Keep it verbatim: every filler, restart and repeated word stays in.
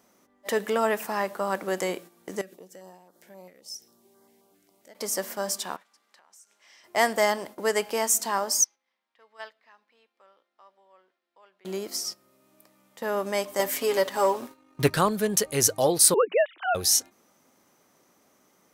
to glorify God with the, the, with the prayers. That is the first task. And then with the guest house, to welcome people of all, all beliefs, to make them feel at home. The convent is also a guest house